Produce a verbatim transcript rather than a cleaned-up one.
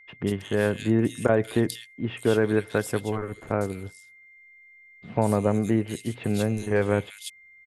Bir işe, bir belki iş görebilir saça boru tarzı. Sonradan bir içimden cevher.